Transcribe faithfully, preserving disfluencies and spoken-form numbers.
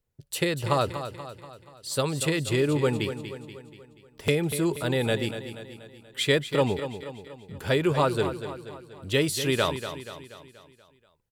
ఛే-ధాగ్, సంఝే ఝేరుబండి, Thames అనే నది, క్షేత్రము, ఖైరు హాజరు, జై శ్రీరామ్.